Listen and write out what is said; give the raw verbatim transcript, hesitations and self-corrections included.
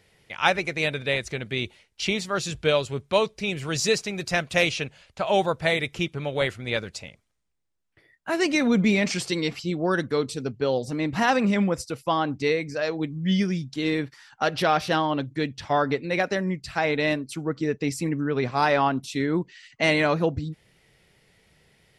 I think at the end of the day it's going to be Chiefs versus Bills, with both teams resisting the temptation to overpay to keep him away from the other team. I think it would be interesting if he were to go to the Bills. I mean, having him with Stephon Diggs, it would really give uh, Josh Allen a good target. And they got their new tight end. It's a rookie that they seem to be really high on too. And, you know, he'll be